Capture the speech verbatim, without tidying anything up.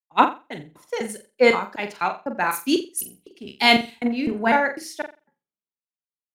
Often is in talk I talk about speaking and and you where you start